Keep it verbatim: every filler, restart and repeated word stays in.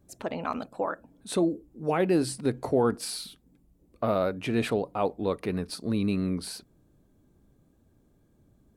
putting it on the court. So why does the court's uh, judicial outlook and its leanings